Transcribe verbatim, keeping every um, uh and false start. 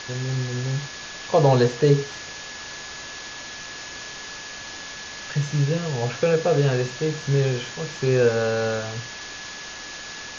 Je crois dans les States, précisément. Je connais pas bien les States, mais je crois que c'est euh,